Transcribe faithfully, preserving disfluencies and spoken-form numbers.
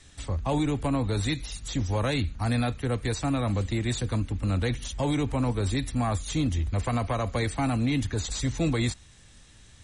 Ao ireo mpanao gazety tsy voaray any anaty toeram-piasana raha mba te resaka amin'ny tompona andraikitra. Ao ireo mpanao gazety mahazo tsindry na fanaparam-pahefana amin'ny endrika sy fomba izy